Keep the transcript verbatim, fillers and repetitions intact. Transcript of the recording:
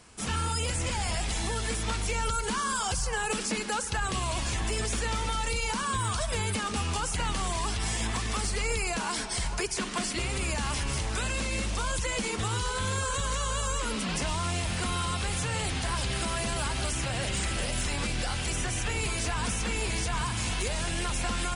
Dal je zpět, hudby po tělu nož, naručí do stavu, tým se umorí, oh, měňám o postavu. Opožlivý a, piču požlivý a, první poslední bod. To je konec světa, to je lato svět, reci mi, da ty se svíža, svíža, jen nastav na